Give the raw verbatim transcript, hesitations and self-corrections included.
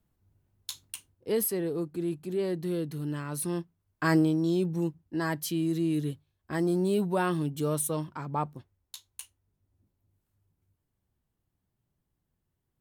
Esere okirikiri edo edo n'azụ anyịnya ibu na-acha ire ire. Anyịnya ibu ahụ ji ọsọ agbapụ.